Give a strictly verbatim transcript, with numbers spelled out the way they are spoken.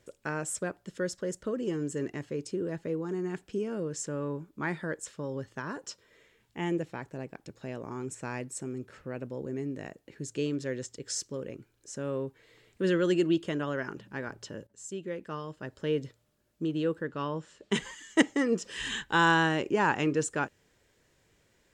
uh, swept the first place podiums in F A two, F A one, and F P O. So my heart's full with that. And the fact that I got to play alongside some incredible women that whose games are just exploding. So it was a really good weekend all around. I got to see great golf. I played mediocre golf and uh, yeah, and just got